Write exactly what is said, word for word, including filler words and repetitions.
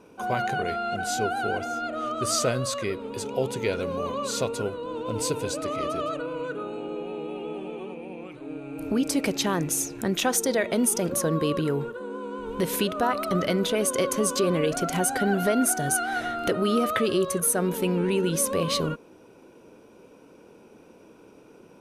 quackery and so forth, the soundscape is altogether more subtle and sophisticated. We took a chance and trusted our instincts on Baby O. The feedback and interest it has generated has convinced us that we have created something really special.